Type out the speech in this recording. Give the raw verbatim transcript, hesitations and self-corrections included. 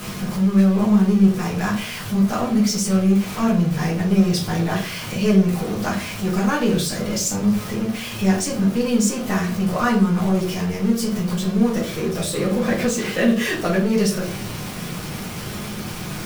Minulla ei ollut omaa nimipäivää, mutta onneksi se oli arminpäivä, neljäs päivä helmikuuta, joka radiossa edes sanottiin. Ja sitten mä pidin sitä niin kuin ainoana oikeana. Ja nyt sitten kun se muutettiin tuossa joku aika sitten tuonne viidestä